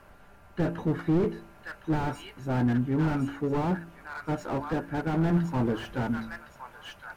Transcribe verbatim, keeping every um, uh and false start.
Der Prophet las seinen Jüngern vor, was auf der Pergamentrolle stand.